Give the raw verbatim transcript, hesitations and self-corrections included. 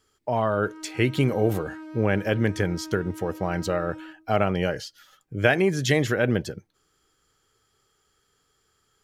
are taking over when Edmonton's third and fourth lines are out on the ice. That needs to change for Edmonton.